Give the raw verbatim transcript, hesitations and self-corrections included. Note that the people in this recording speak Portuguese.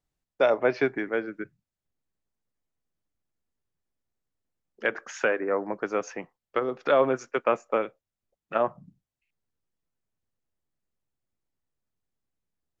Tá, faz sentido, faz sentido. É de que série? Alguma coisa assim. Para ao menos tentar citar. Não?